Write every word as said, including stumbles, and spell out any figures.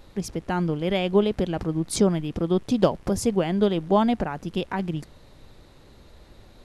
rispettando le regole per la produzione dei prodotti D O P, seguendo le buone pratiche agricole.